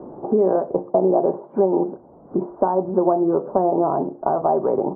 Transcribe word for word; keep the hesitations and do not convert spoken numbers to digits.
hear if any other strings besides the one you were playing on are vibrating.